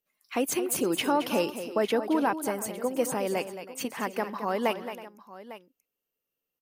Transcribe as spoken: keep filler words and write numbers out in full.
喺清朝初期，為咗孤立鄭成功嘅勢力，設下禁海令。